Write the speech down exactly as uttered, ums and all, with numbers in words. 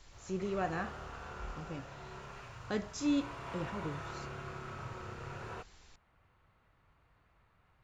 silly one ah okay a G eh how to